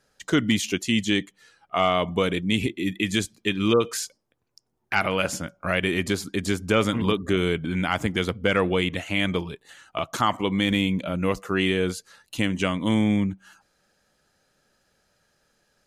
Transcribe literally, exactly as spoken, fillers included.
could be strategic, uh, but it, need, it it just it looks adolescent, right? It, it just it just doesn't mm-hmm. look good, and I think there's a better way to handle it. Uh, complimenting uh, North Korea's Kim Jong-un.